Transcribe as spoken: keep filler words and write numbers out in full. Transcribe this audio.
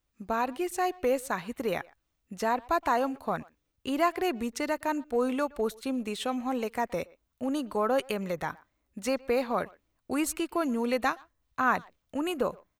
ᱵᱟᱨᱜᱮᱥᱟᱭ ᱯᱮ ᱥᱟᱹᱦᱤᱛ ᱨᱮᱭᱟᱜ ᱡᱟᱨᱯᱟ ᱛᱟᱭᱚᱢ ᱠᱷᱚᱱ ᱤᱨᱟᱠ ᱨᱮ ᱵᱤᱪᱟᱹᱨ ᱟᱠᱟᱱ ᱯᱳᱭᱞᱳ ᱯᱚᱥᱪᱤᱢ ᱫᱤᱥᱚᱢ ᱦᱚᱲ ᱞᱮᱠᱟᱛᱮ ᱩᱱᱤ ᱜᱚᱲᱚᱭ ᱮᱢ ᱞᱮᱫᱟ ᱡᱮ ᱯᱮ ᱦᱚᱲ ᱦᱩᱭᱤᱥᱠᱤ ᱠᱚ ᱧᱩ ᱞᱮᱫᱟ ᱟᱨ ᱩᱱᱤ ᱫᱚ